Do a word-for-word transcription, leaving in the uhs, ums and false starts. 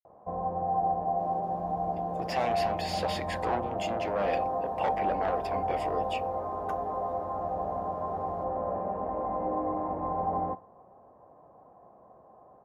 The town is home to Sussex Golden Ginger Ale, a popular maritime beverage.